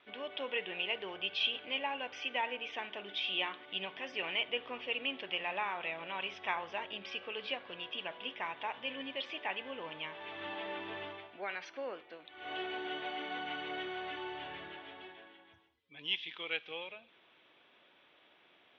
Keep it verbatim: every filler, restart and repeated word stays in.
due ottobre duemiladodici nell'aula absidale di Santa Lucia, in occasione del conferimento della laurea honoris causa in psicologia cognitiva applicata dell'Università di Bologna. Buon ascolto! Magnifico oratore,